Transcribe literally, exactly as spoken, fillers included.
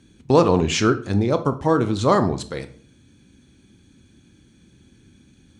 Blood on his shirt and the upper part of his arm was banned.